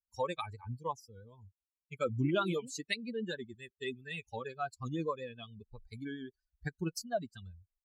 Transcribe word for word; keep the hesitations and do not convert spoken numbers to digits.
거래가 아직 안 들어왔어요. 그러니까 물량이 없이 땡기는 자리이기 때문에 거래가 전일 거래량부터 백 일, 백 퍼센트 튼 날 있잖아요.